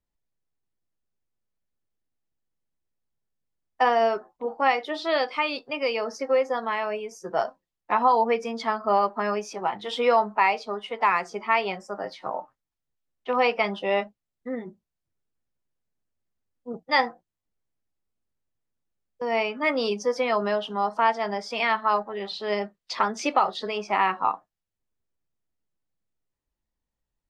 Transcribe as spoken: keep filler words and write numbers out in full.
呃，不会，就是它一那个游戏规则蛮有意思的，然后我会经常和朋友一起玩，就是用白球去打其他颜色的球，就会感觉，嗯嗯，那对，那你最近有没有什么发展的新爱好，或者是长期保持的一些爱好？